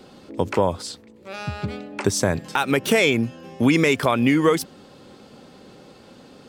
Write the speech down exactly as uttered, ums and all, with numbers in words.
of Boss. The scent. At McCain, we make our new roast